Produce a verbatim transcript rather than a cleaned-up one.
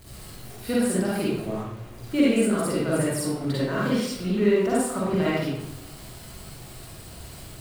vierzehnter Februar. Wir lesen aus der Übersetzung Gute Nachricht Bibel das Copyright